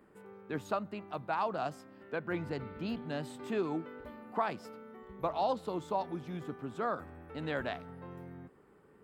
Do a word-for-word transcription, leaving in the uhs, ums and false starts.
There's something about us that brings a deepness to Christ. But also salt was used to preserve in their day.